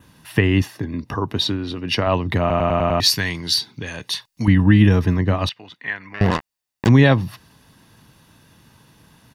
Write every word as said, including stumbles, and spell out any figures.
faith and purposes of a child of God, these things that we read of in the Gospels and more. And we have